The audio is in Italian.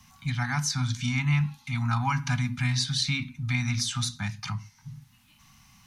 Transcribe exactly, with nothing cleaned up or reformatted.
Il ragazzo sviene e una volta ripresosi vede il suo spettro.